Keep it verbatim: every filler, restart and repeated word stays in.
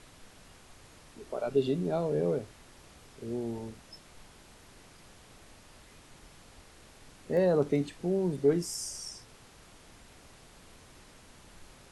Uma parada genial, é, ué. Eu... É, ela tem tipo uns dois.